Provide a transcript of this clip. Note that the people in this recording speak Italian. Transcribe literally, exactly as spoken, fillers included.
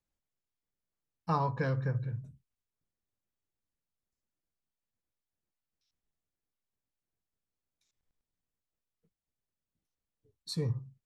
Ah, ok, ok, ok. Sì.